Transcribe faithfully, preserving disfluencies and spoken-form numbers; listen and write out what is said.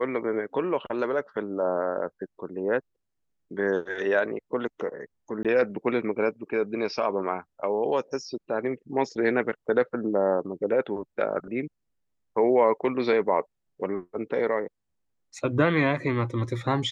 كله بما كله خلي بالك في ال- في الكليات. ب... يعني كل الك- الكليات بكل المجالات وكده الدنيا صعبة معاها، أو هو تحس التعليم في مصر هنا باختلاف المجالات والتعليم هو كله زي بعض. ولا أنت إيه رأيك؟ صدقني يا أخي، ما ت- ما تفهمش